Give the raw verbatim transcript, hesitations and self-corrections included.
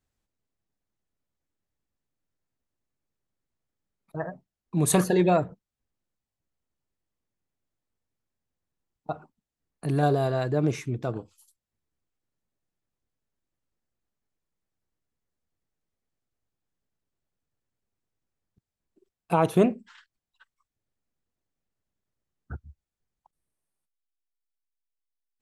مسلسل ايه بقى؟ لا لا لا، ده مش متابعه. قاعد فين؟